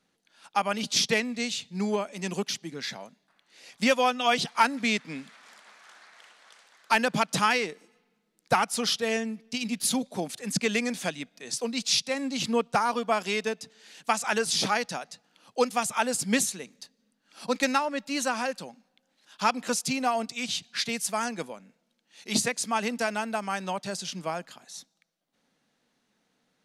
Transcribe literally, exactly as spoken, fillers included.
aber nicht ständig nur in den Rückspiegel schauen. Wir wollen euch anbieten, eine Partei darzustellen, die in die Zukunft, ins Gelingen verliebt ist und nicht ständig nur darüber redet, was alles scheitert und was alles misslingt. Und genau mit dieser Haltung haben Christina und ich stets Wahlen gewonnen. Ich sechsmal hintereinander meinen nordhessischen Wahlkreis.